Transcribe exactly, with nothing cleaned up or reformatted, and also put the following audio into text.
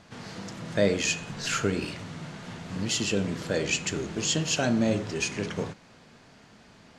phase three. And this is only phase two, but since I made this little